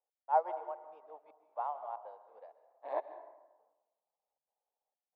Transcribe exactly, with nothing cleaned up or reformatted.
I really want to meet new people, but I don't know how to do that.